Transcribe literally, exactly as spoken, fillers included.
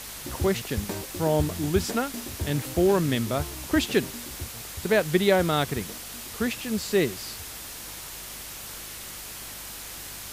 question from listener and forum member Christian. It's about video marketing. Christian says,